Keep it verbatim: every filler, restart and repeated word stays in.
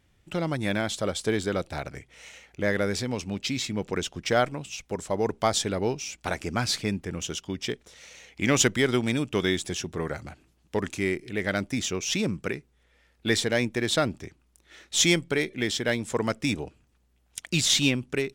toda la mañana hasta las tres de la tarde. Le agradecemos muchísimo por escucharnos. Por favor, pase la voz para que más gente nos escuche y no se pierda un minuto de este su programa, porque le garantizo, siempre le será interesante, siempre le será informativo y siempre